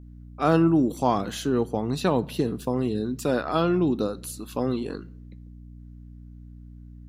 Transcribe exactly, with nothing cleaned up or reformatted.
安陆话是黄孝片方言在安陆的子方言。